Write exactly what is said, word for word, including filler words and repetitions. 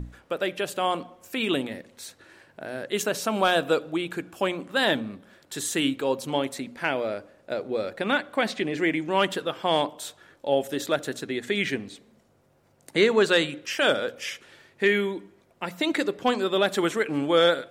but they just aren't feeling it? Uh, is there somewhere that we could point them to see God's mighty power at work? And that question is really right at the heart of this letter to the Ephesians. Here was a church who, I think at the point that the letter was written, were